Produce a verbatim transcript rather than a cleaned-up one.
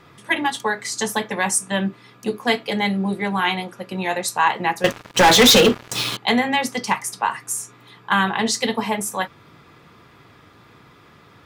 Pretty much works just like the rest of them. You click and then move your line and click in your other spot, and that's what draws your shape. And then there's the text box. Um, I'm just going to go ahead and select